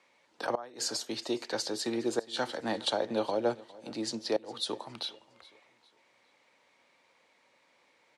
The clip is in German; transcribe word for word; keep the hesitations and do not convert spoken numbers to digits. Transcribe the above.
Dabei ist es wichtig, dass der Zivilgesellschaft eine entscheidende Rolle in diesem Dialog zukommt.